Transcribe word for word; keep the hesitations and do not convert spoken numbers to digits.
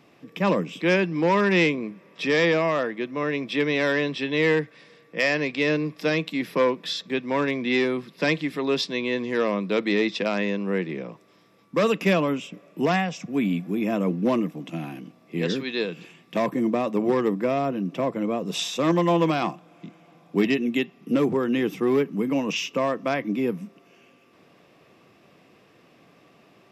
Kellers. Good morning, J R. Good morning, Jimmy, our engineer. And again, thank you, folks. Good morning to you. Thank you for listening in here on W H I N Radio. Brother Kellers, last week we had a wonderful time here. Yes, we did. Talking about the Word of God and talking about the Sermon on the Mount. We didn't get nowhere near through it. We're going to start back and give